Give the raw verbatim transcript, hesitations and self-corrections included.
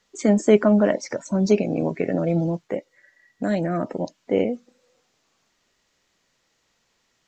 潜水艦ぐらいしかさん次元に動ける乗り物ってないなぁと思って、